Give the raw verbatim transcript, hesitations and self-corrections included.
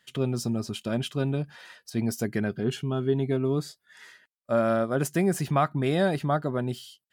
Strände, sondern so Steinstrände. Deswegen ist da generell schon mal weniger los. Äh, weil das Ding ist, ich mag Meer, ich mag aber nicht